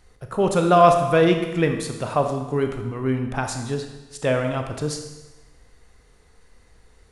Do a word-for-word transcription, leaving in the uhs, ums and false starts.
I caught a last vague glimpse of the huddled group of marooned passengers staring up at us.